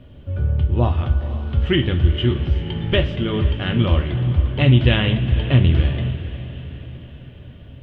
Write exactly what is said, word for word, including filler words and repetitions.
Wow, freedom to choose. Best load and lorry. Anytime, anywhere.